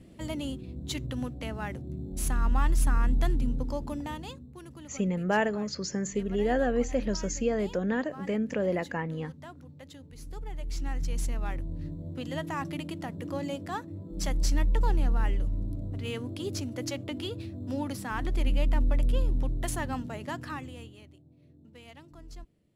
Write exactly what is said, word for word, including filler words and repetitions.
Sin embargo, su sensibilidad a veces los hacía detonar dentro de la caña.